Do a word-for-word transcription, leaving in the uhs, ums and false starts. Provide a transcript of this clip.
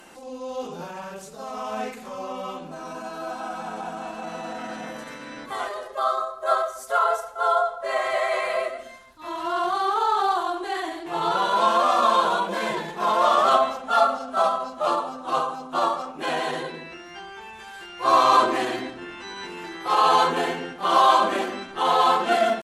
All at thy command. And all the stars obey. Amen. Amen. Amen. Amen. Amen.